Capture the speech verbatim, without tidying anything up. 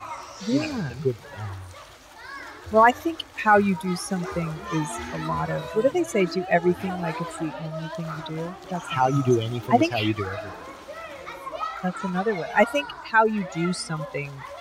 Yeah. Good. Well, I think how you do something is a lot of, what do they say, do everything like it's the only thing you do? That's how you do anything I is think, how you do everything. That's another way. I think how you do something